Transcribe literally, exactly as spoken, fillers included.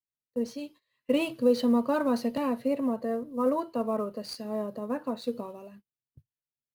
tõsi, riik võis oma karvase käe firmade valuutavarudesse ajada väga sügavale.